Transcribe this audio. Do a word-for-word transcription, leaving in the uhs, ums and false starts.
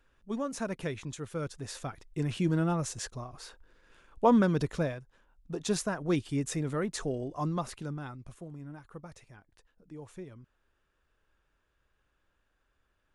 We once had occasion to refer to this fact in a human analysis class. One member declared that just that week he had seen a very tall, unmuscular man performing an acrobatic act at the Orpheum.